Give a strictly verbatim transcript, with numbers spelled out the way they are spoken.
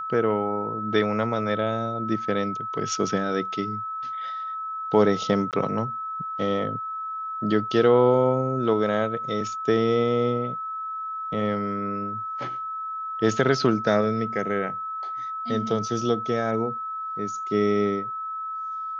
pero de una manera diferente, pues, o sea, de que, por ejemplo, ¿no? Eh, yo quiero lograr este, em, este resultado en mi carrera. Ujú. Entonces lo que hago es que